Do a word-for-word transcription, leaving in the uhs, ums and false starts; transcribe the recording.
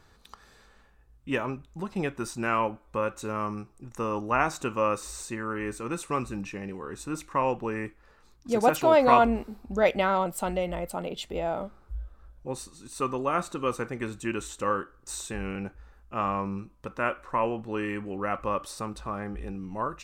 Yeah, I'm looking at this now, but um, the Last of Us series, oh, this runs in January, so this probably... Yeah, what's going prob- on right now on Sunday nights on H B O? Well, so The Last of Us, I think, is due to start soon, um, but that probably will wrap up sometime in March,